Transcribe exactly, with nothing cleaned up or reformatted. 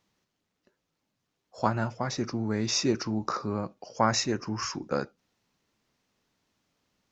华南花蟹蛛为蟹蛛科花蟹蛛属的动物。